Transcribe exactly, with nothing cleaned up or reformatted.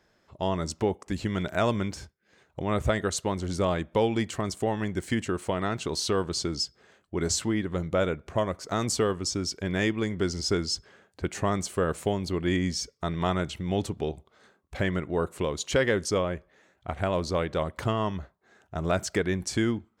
on his book, The Human Element. I want to thank our sponsor, Zai, boldly transforming the future of financial services with a suite of embedded products and services, enabling businesses to transfer funds with ease and manage multiple payment workflows. Check out Zai at hello zai dot com, and let's get into